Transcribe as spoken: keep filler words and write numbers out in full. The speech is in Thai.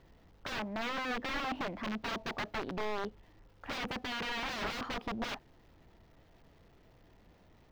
ก่อนหน้านี้ก็เลยเห็นทำตัวปกติดีใครจะไปรู้ว่าเขาคิดแบบ